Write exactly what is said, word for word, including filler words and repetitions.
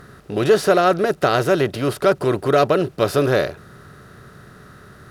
مجھے سلاد میں تازہ لیٹیوس کا کرکراپن پسند ہے۔